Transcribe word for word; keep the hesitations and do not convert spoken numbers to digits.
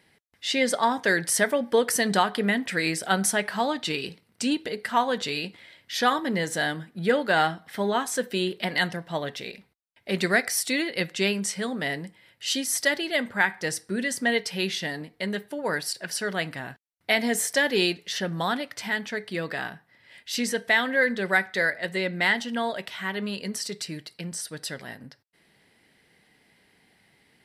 She has authored several books and documentaries on psychology, deep ecology, shamanism, yoga, philosophy, and anthropology. A direct student of James Hillman, she studied and practiced Buddhist meditation in the forest of Sri Lanka and has studied shamanic tantric yoga. She's the founder and director of the Imaginal Academy Institute in Switzerland.